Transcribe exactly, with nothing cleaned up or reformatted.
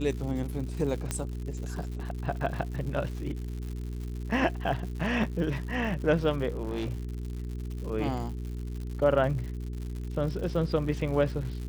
en el frente de la casa. No, sí. Los zombies. Uy. Uy. Ah. Corran. Son, son zombies sin huesos.